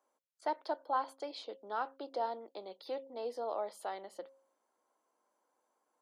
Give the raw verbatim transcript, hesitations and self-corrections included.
Septoplasty should not be done in acute nasal or sinus infection.